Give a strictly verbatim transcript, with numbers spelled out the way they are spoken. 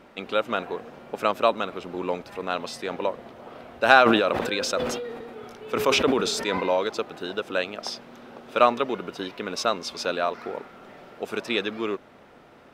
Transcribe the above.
Enklare för människor och framförallt människor som bor långt från närmaste systembolag. Det här vill vi göra på tre sätt. För det första borde Systembolagets öppettider förlängas. För det andra borde butiker med licens få sälja alkohol. Och för det tredje borde